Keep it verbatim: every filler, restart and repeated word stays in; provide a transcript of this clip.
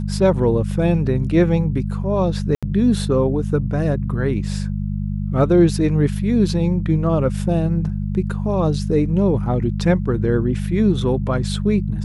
Several offend in giving because they do so with a bad grace. Others in refusing do not offend because they know how to temper their refusal by sweetness.